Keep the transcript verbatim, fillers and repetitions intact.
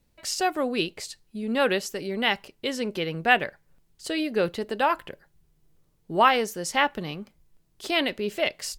next several weeks, you notice that your neck isn't getting better, so you go to the doctor. Why is this happening? Can it be fixed?